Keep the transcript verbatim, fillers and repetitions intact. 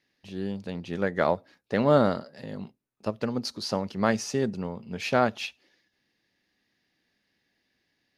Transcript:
Entendi, entendi, legal. Tem uma, eh, um estava tendo uma discussão aqui mais cedo no no chat